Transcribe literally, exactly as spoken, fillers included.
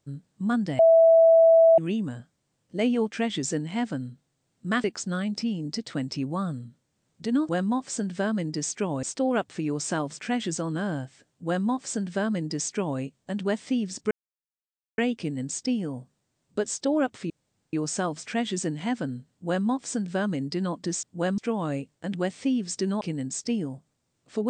Monday. Rima. Lay your treasures in heaven. Matthew nineteen to twenty-one. Do not where moths and vermin destroy. Store up for yourselves treasures on earth, where moths and vermin destroy, and where thieves break in and steal. But store up for yourselves treasures in heaven, where moths and vermin do not destroy, and where thieves do not break in and steal. For